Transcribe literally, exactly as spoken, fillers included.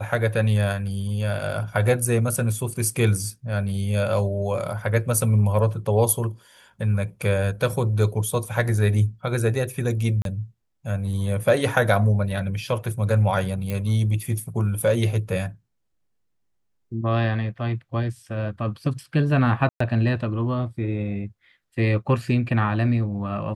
حاجة تانية يعني آه، حاجات زي مثلا السوفت سكيلز يعني آه، أو حاجات مثلا من مهارات التواصل، إنك آه، تاخد كورسات في حاجة زي دي. حاجة زي دي هتفيدك جدا يعني في أي حاجة عموما، يعني مش شرط في مجال معين، يعني دي بتفيد في كل في أي حتة يعني. والله يعني طيب كويس. آه، طب سوفت سكيلز انا حتى كان ليا تجربة في في كورس يمكن عالمي و-